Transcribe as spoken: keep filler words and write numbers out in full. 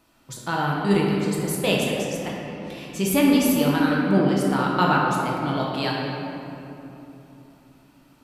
alan yrityksestä SpaceXistä. Siis sen missiohan on mullistaa avaruusteknologia